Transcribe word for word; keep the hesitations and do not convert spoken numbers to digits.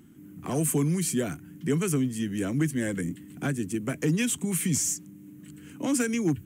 Our phone Musia, the emphasis on G B, I'm with me. I did, but any school fees. On any will